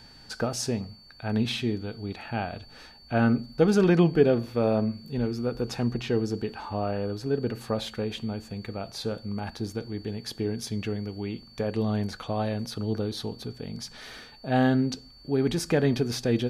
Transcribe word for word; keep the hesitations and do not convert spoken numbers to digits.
discussing an issue that we'd had. And there was a little bit of, um, you know, that the temperature was a bit high. There was a little bit of frustration, I think, about certain matters that we've been experiencing during the week, deadlines, clients, and all those sorts of things. And we were just getting to the stage, I